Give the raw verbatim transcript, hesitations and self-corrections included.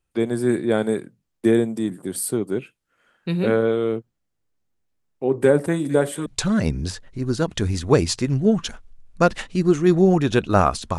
Denizi yani derin değildir, sığdır. Hı hı. Ee, O deltayı ilaçlı Times he was up to his waist in water, but he was rewarded at last by